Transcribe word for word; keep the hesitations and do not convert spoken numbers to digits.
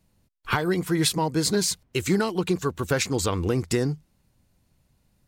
Hiring for your small business? If you're not looking for professionals on LinkedIn,